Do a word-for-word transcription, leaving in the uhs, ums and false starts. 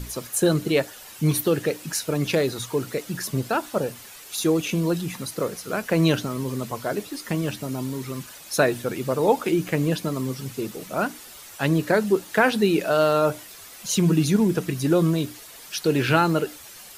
в центре не столько X-франчайза, сколько X-метафоры, все очень логично строится, да? Конечно, нам нужен Апокалипсис, конечно, нам нужен Сайфер и Варлок, и, конечно, нам нужен Фейбл, да? Они как бы... Каждый э, символизирует определенный, что ли, жанр